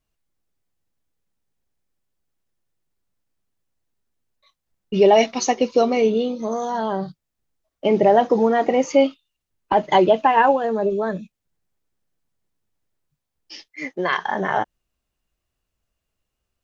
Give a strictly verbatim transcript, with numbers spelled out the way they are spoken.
Y yo la vez pasada que fui a Medellín, joda, entré a la Comuna trece, a- allá está agua de marihuana. Nada, nada.